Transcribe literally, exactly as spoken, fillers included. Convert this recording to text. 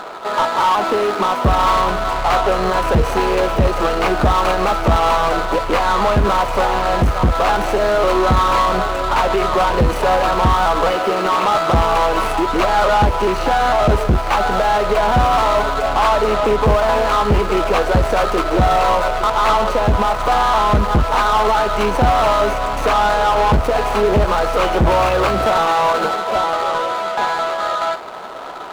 I'll keep my phone up unless I see your face when you call in my phone. Yeah, yeah, I'm with my friends, but I'm still alone. I be grinding so damn hard, I'm breaking all my bones. Yeah, I rock these shows, I can bag your hoe. All these people hate on me because I start to glow. I, I don't check my phone, I don't like these hoes. Sorry, I won't text you, hit my Soulja Boy ringtone.